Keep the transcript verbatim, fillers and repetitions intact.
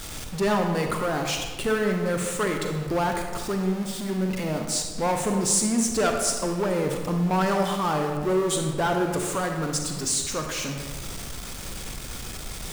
Down they crashed, carrying their freight of black, clinging human ants, while from the sea's depths a wave, a mile high, rose and battered the fragments to destruction.